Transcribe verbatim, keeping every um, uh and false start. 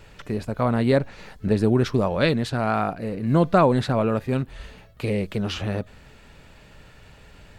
que destacaban ayer desde Gure Esku dago, ¿eh? en esa eh, nota o en esa valoración que, que nos... Eh,